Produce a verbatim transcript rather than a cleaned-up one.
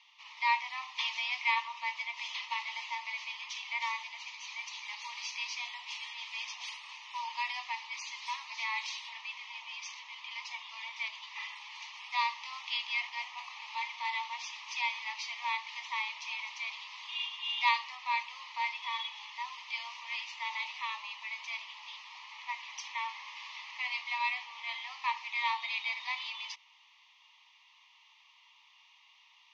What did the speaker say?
దాటరాం దేవయ్య గ్రామం వద్దనపల్లి మండలం తంగలపల్లి జిల్లా రాజన్న సిరిసిల్ల జిల్లా. పోలీస్ స్టేషన్లో విధులు నిర్వహిస్తూ హోంగార్డ్గా పనిచేస్తున్న మా డాడీ విధులు నిర్వహిస్తూ డ్యూటీలో చనిపోవడం జరిగింది. దాంతో కేటీఆర్ గారు మా కుటుంబాన్ని పరామర్శించి ఐదు లక్షలు ఆర్థిక సాయం చేయడం జరిగింది. దాంతోపాటు ఉపాధి హామీ కింద ఉద్యోగం కూడా ఇస్తానని హామీ ఇవ్వడం జరిగింది. ఇక్కడి నుంచి నాకు ఇక్కడ వేములవాడ రూరల్లో కంప్యూటర్ ఆపరేటర్గా నియమించారు.